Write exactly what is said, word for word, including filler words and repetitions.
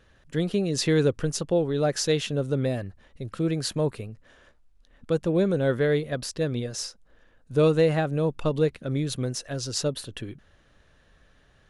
Drinking is here the principal relaxation of the men, including smoking, but the women are very abstemious, though they have no public amusements as a substitute.